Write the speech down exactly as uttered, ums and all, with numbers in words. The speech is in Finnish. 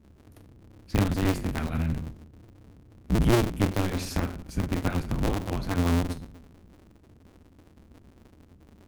Se on siisti tällainen juttu, jossa se pitää sitä huoltoa. Siellä on